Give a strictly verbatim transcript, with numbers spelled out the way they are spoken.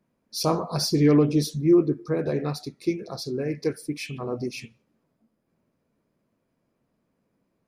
Some Assyriologists view the pre-dynastic king as a later fictional addition.